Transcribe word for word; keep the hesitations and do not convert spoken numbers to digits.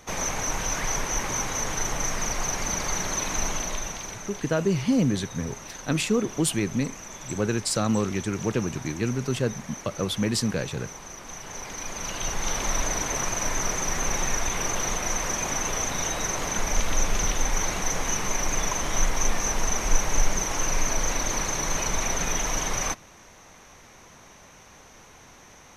तो किताबें हैं म्यूज़िक में हो, आई एम श्योर उस वेद में, whether it's साम और यजुर्वेद, whatever जो भी, यजुर्वेद तो शायद उस मेडिसिन का है शायद।